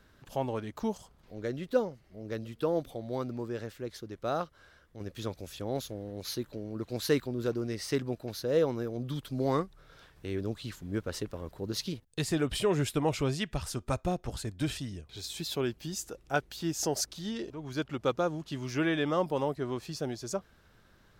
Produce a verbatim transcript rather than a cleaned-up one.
prendre des cours. On gagne du temps, on gagne du temps, on prend moins de mauvais réflexes au départ, on est plus en confiance, on sait que le conseil qu'on nous a donné, c'est le bon conseil, on, est, on doute moins. Et donc il faut mieux passer par un cours de ski. Et c'est l'option justement choisie par ce papa pour ses deux filles. Je suis sur les pistes, à pied sans ski. Donc vous êtes le papa, vous, qui vous gelez les mains pendant que vos filles s'amusent, c'est ça ?